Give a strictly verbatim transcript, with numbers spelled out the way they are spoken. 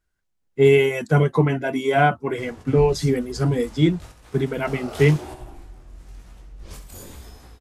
Eh, te recomendaría, por ejemplo, si venís a Medellín, primeramente